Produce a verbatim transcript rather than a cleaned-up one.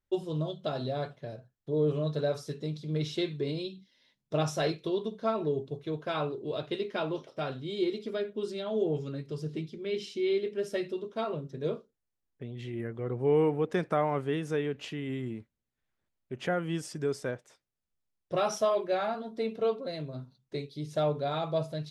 Ovo não talhar, cara. Pro ovo não talhar, você tem que mexer bem para sair todo o calor, porque o calor, aquele calor que tá ali, ele que vai cozinhar o ovo, né? Então você tem que mexer ele para sair todo o calor, entendeu? Entendi. Agora eu vou, vou tentar uma vez, aí eu te, eu te aviso se deu certo. Para salgar não tem problema. Tem que salgar bastante